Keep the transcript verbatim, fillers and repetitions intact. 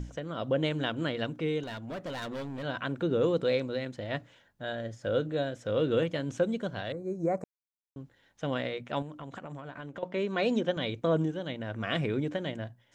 sẽ nói bên em làm cái này làm kia, làm quá trời làm luôn, nghĩa là anh cứ gửi qua tụi em, tụi em sẽ uh, sửa sửa gửi cho anh sớm nhất có thể với giá. Xong rồi ông ông khách ông hỏi là anh có cái máy như thế này, tên như thế này nè, mã hiệu như thế này nè,